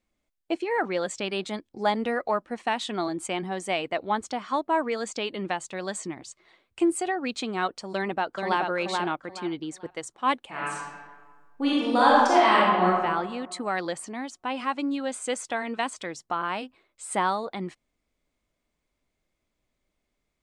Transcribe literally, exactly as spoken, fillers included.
If you're a real estate agent, lender, or professional in San Jose that wants to help our real estate investor listeners, consider reaching out to learn about learn collaboration about collab- opportunities collab- with this podcast. We'd love to add more value to our listeners by having you assist our investors buy, sell, and